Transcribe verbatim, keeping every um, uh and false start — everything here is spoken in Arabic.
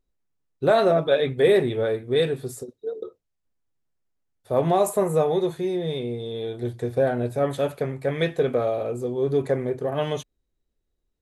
لا ده بقى اجباري، بقى اجباري في الصيدلة. فهم اصلا زودوا فيه الارتفاع، يعني الارتفاع مش عارف كم كم متر، بقى زودوا كم متر، واحنا مش